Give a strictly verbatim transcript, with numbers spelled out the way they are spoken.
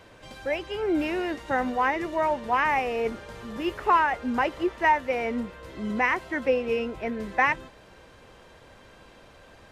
Breaking news from Wide Worldwide. We caught Mikey Seven masturbating in the back